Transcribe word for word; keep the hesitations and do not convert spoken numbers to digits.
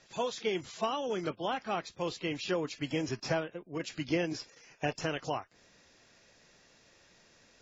postgame following the Blackhawks postgame show, which begins at ten, which begins at ten o'clock.